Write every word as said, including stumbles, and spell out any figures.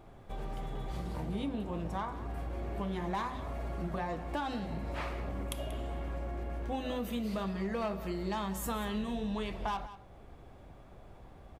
Oui, mon contact, qu'on y a là, on va attendre. Pour nous venir bam love là sans nous moins pas